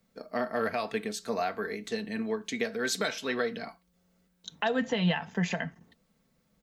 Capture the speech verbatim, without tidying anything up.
are, are helping us collaborate and, and work together, especially right now. I would say, yeah, for sure.